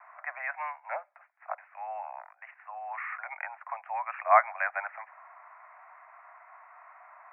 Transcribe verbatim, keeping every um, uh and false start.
gewesen, ne? Das hat es so nicht so schlimm ins Kontor geschlagen, weil er seine fünf